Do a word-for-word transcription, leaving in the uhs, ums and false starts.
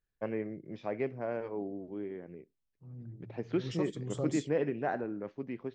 يعني مش عاجبها، ويعني بتحسوش وشفت المفروض المسلسل. يتنقل النقله اللي المفروض يخش